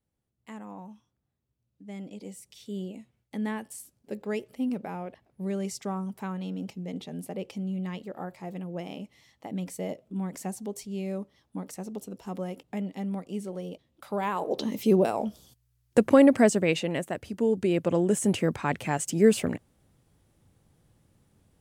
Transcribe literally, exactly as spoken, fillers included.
at all, then it is key. And that's the great thing about really strong file naming conventions, that it can unite your archive in a way that makes it more accessible to you, more accessible to the public, and, and more easily corralled, if you will. The point of preservation is that people will be able to listen to your podcast years from now.